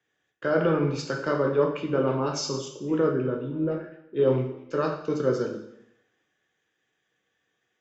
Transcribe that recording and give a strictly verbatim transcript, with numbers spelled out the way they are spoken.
Carlo non distaccava gli occhi dalla massa oscura della villa e a un tratto trasalì.